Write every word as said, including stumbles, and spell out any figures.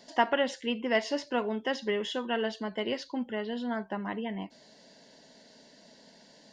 Està per escrit diverses preguntes breus sobre les matèries compreses en el temari annex.